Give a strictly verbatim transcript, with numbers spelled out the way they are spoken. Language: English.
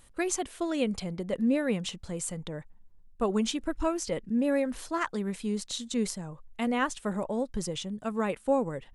Grace had fully intended that Miriam should play center, but when she proposed it, Miriam flatly refused to do so and asked for her old position of right forward.